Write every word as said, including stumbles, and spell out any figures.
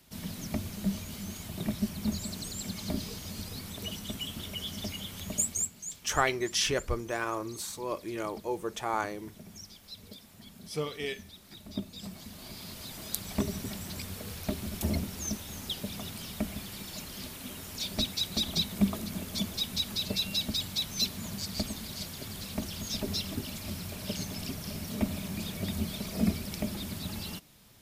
Trying to chip them down, slow, you know, over time. So it...